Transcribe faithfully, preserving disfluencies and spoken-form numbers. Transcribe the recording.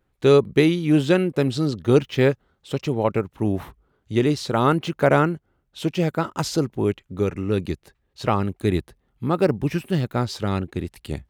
تہٕ بیٚیہِ یُس زَن تٔمۍ سٕنٛز گٔر چھےٚ سۄ چھےٚ واٹر پروٗف ییٚلہِ أسۍ سرٛان چھِ کران سُہ چھِ ہٮ۪کان اَصٕل پٲٹھۍ گٔر لٲگِتھ سرٛان کٔرِتھ مَگر بہٕ چھُس نہٕ ہٮ۪کان سرٛان کٔرِتھ کیٚنٛہہ۔